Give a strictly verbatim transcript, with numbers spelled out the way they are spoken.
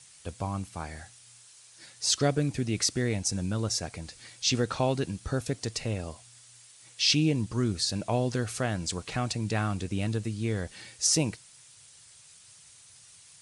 a bonfire. Scrubbing through the experience in a millisecond, she recalled it in perfect detail. She and Bruce and all their friends were counting down to the end of the year, synced